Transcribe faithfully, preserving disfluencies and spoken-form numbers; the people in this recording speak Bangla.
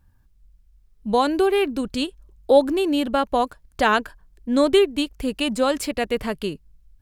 বন্দরের দুটি অগ্নিনির্বাপক টাগ নদীর দিক থেকে জল ছেটাতে থাকে।